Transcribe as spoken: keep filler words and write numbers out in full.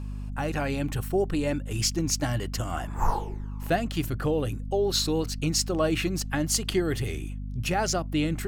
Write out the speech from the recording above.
eight a m to four p m Eastern Standard Time. Thank you for calling All Sorts Installations and Security. Jazz up the entrance